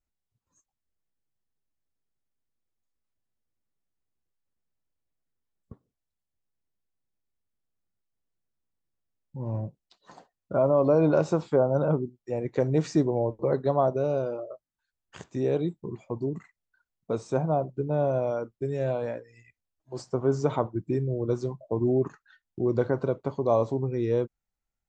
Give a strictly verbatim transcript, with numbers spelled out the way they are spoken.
مم. انا والله للاسف يعني انا ب- يعني كان نفسي يبقى موضوع الجامعه ده اختياري والحضور. بس احنا عندنا الدنيا يعني مستفزه حبتين، ولازم حضور، ودكاتره بتاخد على طول غياب.